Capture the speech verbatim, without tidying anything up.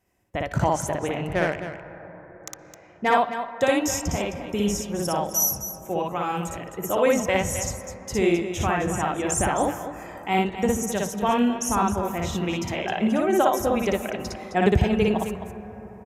the cost that we're incurring. Now, now, don't take these results for granted. It's always best to try this out yourself. And this is just one sample fashion retailer. And your results will be different. Now, depending on